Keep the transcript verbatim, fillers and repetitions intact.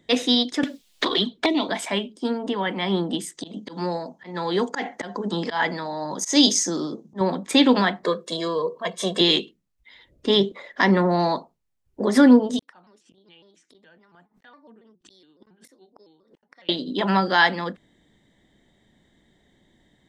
私、ちょっと行ったのが最近ではないんですけれども、あの、良かった国が、あの、スイスのツェルマットっていう街で、で、あの、ご存知かもしれないんですけど、あの、マッターホルンっていう、ものすごく高い山が、あの、